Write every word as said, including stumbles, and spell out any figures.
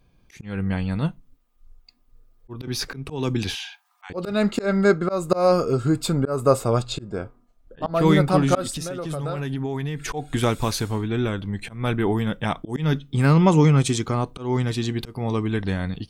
düşünüyorum yan yana. Burada bir sıkıntı olabilir. Belki. O dönemki Envy biraz daha hırçın, biraz daha savaşçıydı. Ama iki oyun kurucu iki sekiz numara gibi oynayıp çok güzel pas yapabilirlerdi. Mükemmel bir oyun. Ya oyun inanılmaz oyun açıcı, kanatları oyun açıcı bir takım olabilirdi yani.